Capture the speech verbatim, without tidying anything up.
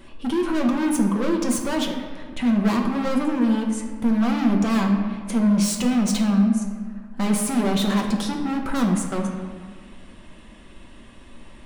He gave her a glance of great displeasure, turned rapidly over the leaves, then laying it down, said in his sternest tones, "I see I shall have to keep my promise, Oath."